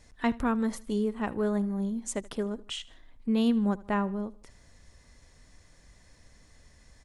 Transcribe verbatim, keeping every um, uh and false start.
I promise thee that willingly, said Kilhuch. Name what thou wilt.